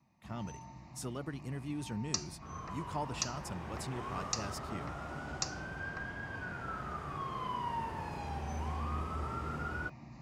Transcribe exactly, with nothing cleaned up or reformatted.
comedy, celebrity interviews, or news, you call the shots on what's in your podcast queue.